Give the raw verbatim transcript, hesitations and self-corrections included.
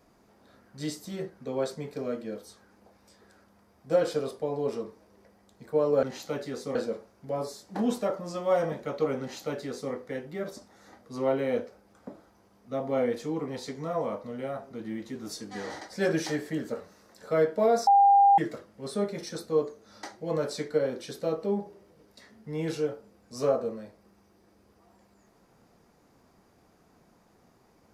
десяти до восьми килогерц. Дальше расположен эквалайзер на частоте сорок пять герц. Бас-буст так называемый, который на частоте сорок пять герц позволяет добавить уровня сигнала от нуля до девяти децибел. Следующий фильтр. High-pass. Фильтр высоких частот. Он отсекает частоту ниже заданной.